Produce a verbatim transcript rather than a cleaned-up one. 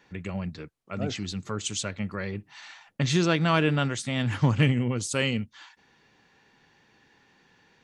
to go into, I think nice. She was in first or second grade. And she's like, no, I didn't understand what anyone was saying.